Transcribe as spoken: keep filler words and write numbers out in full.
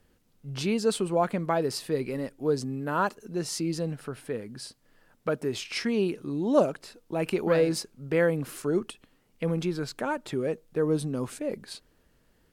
Jesus was walking by this fig, and it was not the season for figs, but this tree looked like it was right. bearing fruit, and when Jesus got to it, there was no figs.